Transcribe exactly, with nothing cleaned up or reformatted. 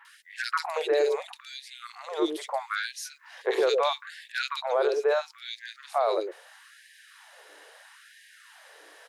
Já tô com ideias muito boas, um minuto de conversa. Eu já tô, já tô com várias ideias boas, mas me fala.